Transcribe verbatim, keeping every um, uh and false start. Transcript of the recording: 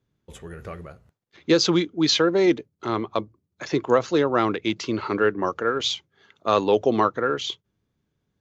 we're going to talk about? Yeah, so we we surveyed, um, a, I think, roughly around eighteen hundred marketers, uh, local marketers,